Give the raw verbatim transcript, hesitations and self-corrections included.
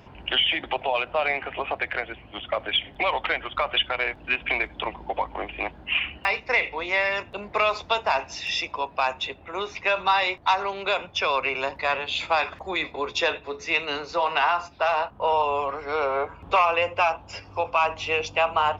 Și după toaletare încă sunt lăsate crenze uscate și, mă rog, crenze uscate și care se desprinde cu truncul copacului în sine. Mai trebuie împrospătați și copacii, plus că mai alungăm ciorile care își fac cuiburi, cel puțin în zona asta, ori toaletat copacii ăștia mari.